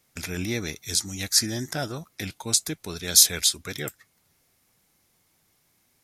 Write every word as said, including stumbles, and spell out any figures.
Si el relieve es muy accidentado, el coste podría ser superior.